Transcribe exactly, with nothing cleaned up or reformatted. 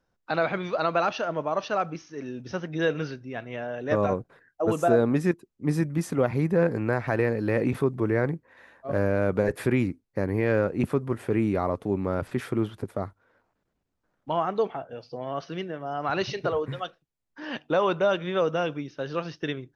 انا بحب انا ما بلعبش انا ما بعرفش العب بيس البيسات الجديده اللي نزلت دي، يعني هي اللي هي اه. بتاعت اول بس بقى. ميزة ميزة بيس الوحيدة انها حاليا اللي هي اي فوتبول يعني، اه آه بقت فري. يعني هي اي فوتبول فري على طول، ما فيش فلوس بتدفعها. ما هو عندهم حق يا اسطى، ما هو اصل مين، ما- معلش انت لو قدامك لو قدامك فيفا قدامك بيس هتروح تشتري مين؟